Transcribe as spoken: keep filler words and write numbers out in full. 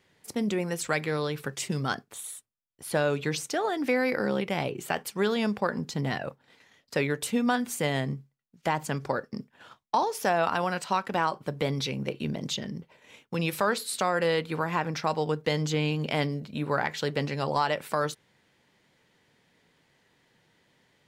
It's been doing this regularly for two months. So you're still in very early days. That's really important to know. So you're two months in. That's important. Also, I want to talk about the binging that you mentioned. When you first started, you were having trouble with binging, and you were actually binging a lot at first.